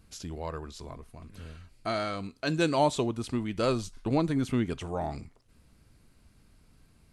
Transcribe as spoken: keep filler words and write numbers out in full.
sea water, which is a lot of fun. Yeah. Um, and then also what this movie does, the one thing this movie gets wrong